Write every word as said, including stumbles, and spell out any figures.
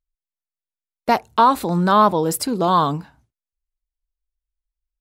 That awful novel is too long.